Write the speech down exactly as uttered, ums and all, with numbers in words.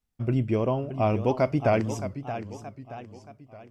Diabli biorą albo kapitalizm